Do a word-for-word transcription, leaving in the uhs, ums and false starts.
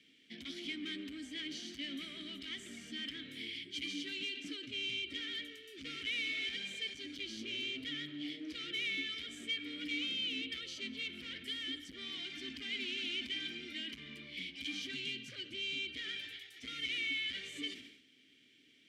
آخ من گذشته ها بس سرم چشای تو دیدن داره عکس تو کشیدن داره آسمونی ناشکی فقط با تو پریدن داره چشای تو دیدن داره عکس